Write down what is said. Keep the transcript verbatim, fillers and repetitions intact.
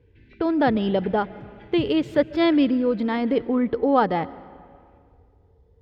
ढोंदा नहीं लभदा ते एह् सच्चैं मेरी योजनाएं दे उल्ट होआ दा ऐ।